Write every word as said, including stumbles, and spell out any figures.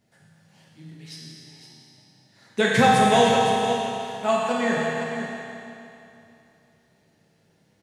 There comes a moment. No, come here.